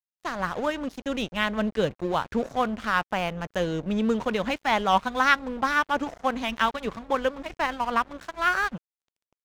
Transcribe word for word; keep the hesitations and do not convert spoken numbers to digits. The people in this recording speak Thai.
สาระเว้ย มึงคิดดูดิ งานวันเกิดกูอะ ทุกคนพาแฟนมาเจอ มีมึงคนเดียวให้แฟนรอข้างล่าง มึงบ้าเปล่า ทุกคนแฮงเอาต์กันอยู่ข้างบน แล้วมึงให้แฟนรอรับมึงข้างล่าง